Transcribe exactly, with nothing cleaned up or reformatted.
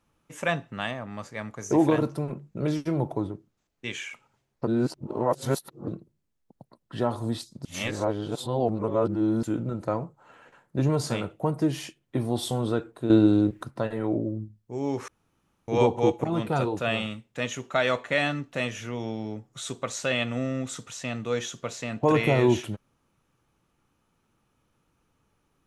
diferente, não é? É uma, é uma coisa Eu agora, diferente. tu- mas diz-me uma coisa. Diz. Vocês que já reviste, É já, já são logo lugar de tudo, então. Diz-me uma cena, sim. quantas evoluções é que, que tem o, Uf, o boa, Goku? boa Qual é que é a pergunta. última? Tem, tens o Kaioken, tens o Super Saiyan um, Super Saiyan dois, Super Saiyan Qual é que é a três. última?